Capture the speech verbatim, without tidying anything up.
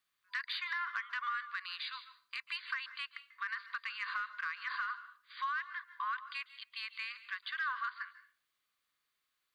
दक्षिण अंडमान वनेषु एपिफाइटिक वनस्पतयः प्रायः फर्न, ऑर्किड इत्येते प्रचुराः सन्ति।